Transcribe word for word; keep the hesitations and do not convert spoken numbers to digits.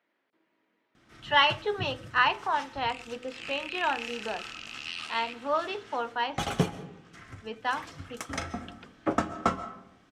Try to make eye contact with a stranger on the bus and hold it for five seconds without speaking.